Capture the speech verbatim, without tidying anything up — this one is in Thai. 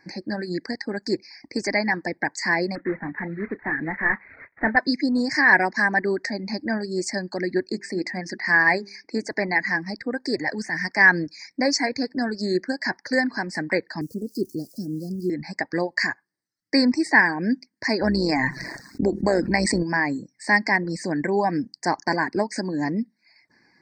เทคโนโลยีเพื่อธุรกิจที่จะได้นำไปปรับใช้ในปี สองพันยี่สิบสาม นะคะสำหรับ อี พี นี้ค่ะเราพามาดูเทรนด์เทคโนโลยีเชิงกลยุทธ์อีก สี่ เทรนด์สุดท้ายที่จะเป็นแนวทางให้ธุรกิจและอุตสาหกรรมได้ใช้เทคโนโลยีเพื่อขับเคลื่อนความสำเร็จของธุรกิจและความยั่งยืนให้กับโลกค่ะธีมที่สาม Pioneer บุกเบิกในสิ่งใหม่สร้างการมีส่วนร่วมเจาะตลาดโลกเสมือน